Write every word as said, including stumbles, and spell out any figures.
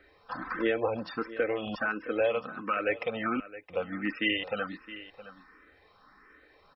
የማንቸስተሩን ቻንስለር ባለቀን ይሁን በቢቢሲ ቴሌቪዥን